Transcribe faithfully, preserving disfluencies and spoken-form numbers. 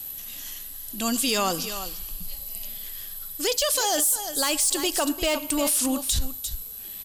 Don't we all? Which of us likes to be compared to a fruit?